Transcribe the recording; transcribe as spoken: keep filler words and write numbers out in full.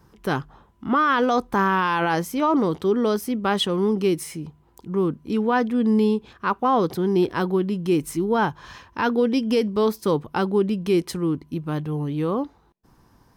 máa lọ tààrà sí ọ̀nà tó lọ sí Bashorun Gate Road. Iwájú ní apá ọ̀tún ní Agodi Gate wà. Agodi Gate bus stop, Agodi Gate Road, Ìbàdàn, Ọ̀yọ́.